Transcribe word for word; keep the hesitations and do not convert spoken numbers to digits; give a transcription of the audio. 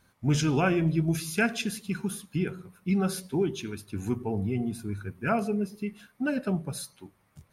Мы желаем ему всяческих успехов и настойчивости в выполнении своих обязанностей на этом посту.